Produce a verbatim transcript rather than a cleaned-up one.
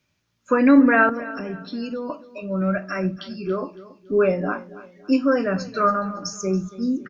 Fue nombrado Aikiro en honor a Aikiro Ueda, hijo del astrónomo Seiji Ueda.